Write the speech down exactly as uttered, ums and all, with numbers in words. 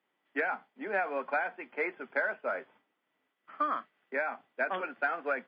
Yeah, you have a classic case of parasites. Huh. Yeah, that's oh. what it sounds like